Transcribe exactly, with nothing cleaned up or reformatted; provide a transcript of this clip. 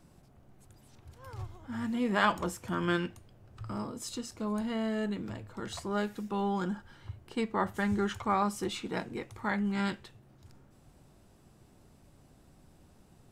I knew that was coming. Uh, let's just go ahead and make her selectable and keep our fingers crossed that she doesn't get pregnant.